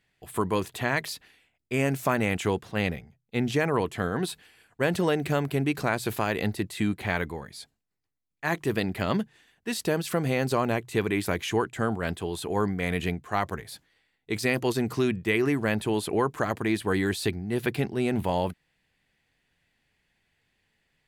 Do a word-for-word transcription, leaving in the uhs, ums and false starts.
for both tax and financial planning. In general terms, rental income can be classified into two categories. Active income. This stems from hands-on activities like short-term rentals or managing properties. Examples include daily rentals or properties where you're significantly involved